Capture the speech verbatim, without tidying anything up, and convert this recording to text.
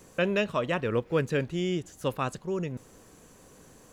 นั้นขออนุญาตเดี๋ยวรบกวนเชิญที่โซฟาสักครู่หนึ่ง